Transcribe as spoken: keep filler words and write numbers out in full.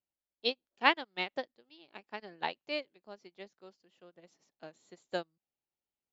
It kind of mattered to me. I kind of liked it because it just goes to show there's a system